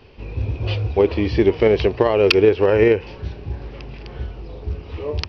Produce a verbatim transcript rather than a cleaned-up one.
Wait till you see the finishing product of this right here.